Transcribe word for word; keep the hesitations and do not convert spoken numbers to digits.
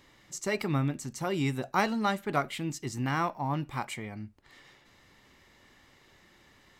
Let's take a moment to tell you that Island Life Productions is now on Patreon.